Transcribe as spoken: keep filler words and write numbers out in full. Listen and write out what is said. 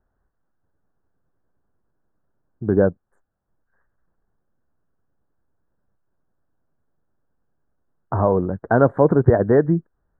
بجد. هقول لك انا في فتره اعدادي